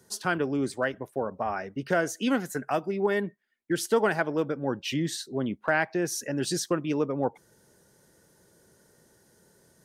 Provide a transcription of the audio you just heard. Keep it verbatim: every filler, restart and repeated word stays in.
time to lose right before a bye, because even if it's an ugly win, you're still going to have a little bit more juice when you practice, and there's just going to be a little bit more